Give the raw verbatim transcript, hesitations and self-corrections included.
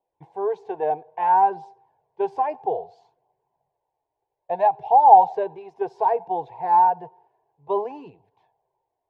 refers to them as disciples. And that Paul said these disciples had believed.